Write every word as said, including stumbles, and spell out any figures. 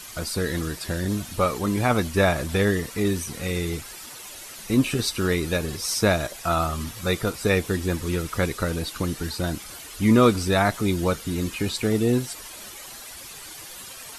a certain return. But when you have a debt, there is a interest rate that is set. Um, like say, for example, you have a credit card that's twenty percent. You know exactly what the interest rate is,